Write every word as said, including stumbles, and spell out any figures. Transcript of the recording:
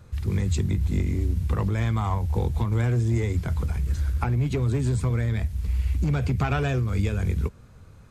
tu neće biti problema oko konverzije i tako dalje. Ali mi ćemo za izvjesno vreme imati paralelno jedan i drugi.